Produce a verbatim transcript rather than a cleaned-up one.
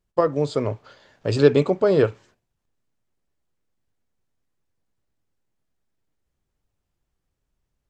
bagunça, não. Mas ele é bem companheiro.